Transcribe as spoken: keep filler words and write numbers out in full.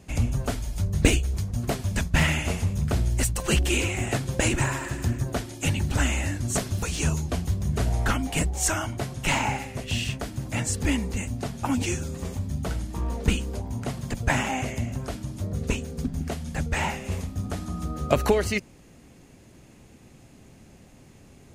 Beat the bang. It's the weekend, baby. Any plans for you? Come get some cash and spend it on you. Beat the bang. Beat the bang. Of course, he's